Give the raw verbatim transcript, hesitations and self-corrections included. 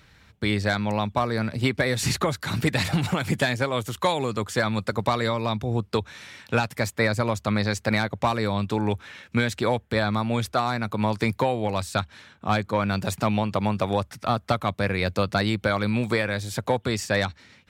biisejä. Mulla on paljon, H I P ei ole siis koskaan pitänyt mulle mitään selostuskoulutuksia, mutta kun paljon ollaan puhuttu lätkästä ja selostamisesta, niin aika paljon on tullut myöskin oppia. Ja mä muistan aina, kun me oltiin Kouvolassa aikoinaan, tästä on monta monta vuotta takaperin, ja tuota, J P oli mun viereisessä kopissa ja